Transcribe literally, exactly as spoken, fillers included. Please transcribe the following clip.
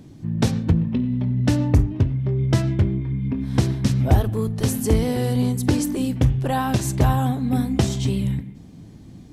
Varbūt tas dzēriens bija stipri